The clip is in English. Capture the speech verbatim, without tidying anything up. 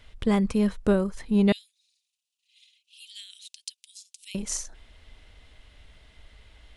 Plenty of both, you know? He laughed at the puzzled face.